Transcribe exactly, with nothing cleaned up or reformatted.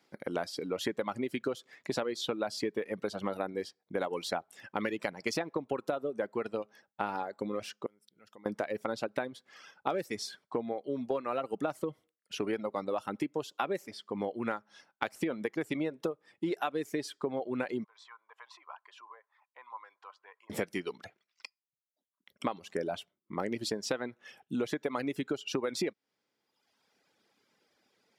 las, los siete magníficos, que sabéis son las siete empresas más grandes de la bolsa americana, que se han comportado de acuerdo a, como nos, nos comenta el Financial Times, a veces como un bono a largo plazo, subiendo cuando bajan tipos, a veces como una acción de crecimiento y a veces como una inversión defensiva que sube en momentos de incertidumbre. Vamos, que las Magnificent Seven, los siete magníficos, suben siempre.